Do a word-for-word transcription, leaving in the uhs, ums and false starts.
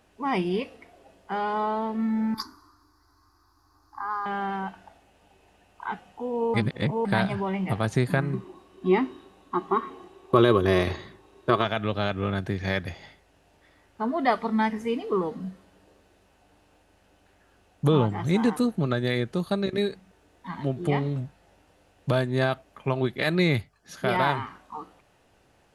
Baik, mmm, eee, aku Gini, eh, mau Kak, nanya boleh nggak? apa sih kan? Hmm, ya, apa? Boleh, boleh. Coba kakak dulu, kakak dulu nanti saya deh. Kamu udah pernah ke sini belum? Ke Belum. Ini Makassar? tuh mau nanya itu kan ini Ah, mumpung iya? banyak long weekend nih sekarang. Ya, oke.